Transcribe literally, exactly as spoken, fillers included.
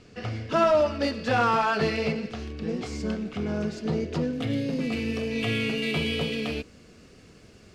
Hold me, darling, listen closely to me.